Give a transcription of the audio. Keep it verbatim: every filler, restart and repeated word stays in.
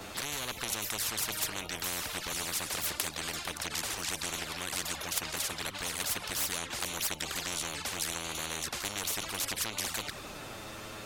Et à la présentation cette semaine des vins par le centrafricain de l'impact du projet de relèvement et de consolidation de la paix R C P C A, annoncé depuis deux ans. Nous irons dans les premières circonscriptions du Cap.